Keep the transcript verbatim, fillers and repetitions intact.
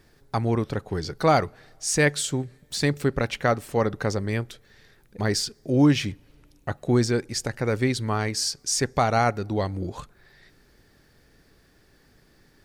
amor outra coisa. Claro, sexo sempre foi praticado fora do casamento, mas hoje a coisa está cada vez mais separada do amor.